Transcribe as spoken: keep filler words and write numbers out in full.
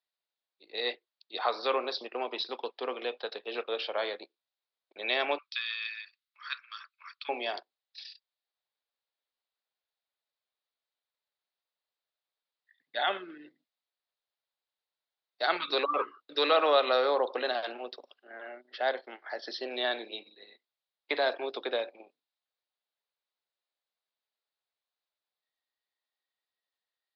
ايه يحذروا الناس من اللي هم بيسلكوا الطرق اللي هي بتاعت الهجرة غير الشرعية دي، لأن هي موت محتوم يعني. يا عم يا عم دولار دولار ولا يورو كلنا هنموتوا. آه، مش عارف محسسين يعني ال- كده هتموتوا كده هتموت.